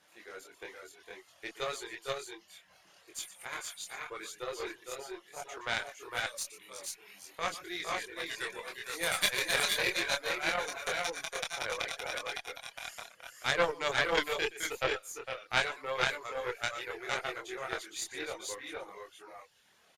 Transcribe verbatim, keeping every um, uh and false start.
You guys, I think, guys, I think it doesn't, it doesn't. It's fast, but it doesn't, it doesn't. It's dramatic, dramatic. Fast but easy. Yeah, and I don't, I like that. I like that. I don't know. I don't know. It's, it's, uh, I don't know. I don't know. You know, we don't have a G P S speed on the books or not.